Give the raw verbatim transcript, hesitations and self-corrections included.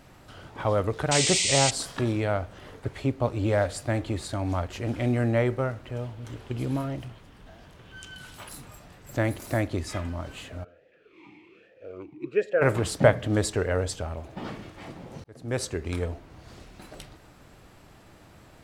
However, could I just ask the uh, the people? Yes, thank you so much. And, and your neighbor too. Would you mind? Thank thank you so much. Uh, uh, just out of respect to Mister Aristotle. It's Mister to you.